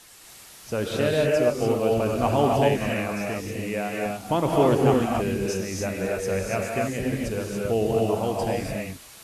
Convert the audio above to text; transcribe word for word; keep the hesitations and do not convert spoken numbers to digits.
So shout out to all of those players, and the whole team on our team. The uh, Final Four is coming to Sneeze out there, so outstanding effort to Paul and the whole team.